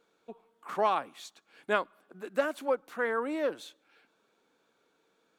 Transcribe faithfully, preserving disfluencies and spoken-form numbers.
Christ. Now, th- that's what prayer is.